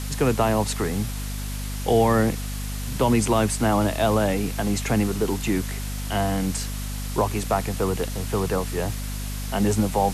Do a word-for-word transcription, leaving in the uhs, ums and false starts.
he's going to die off screen, or Donnie's life's now in L A and he's training with Little Duke, and Rocky's back in Philadelphia and isn't involved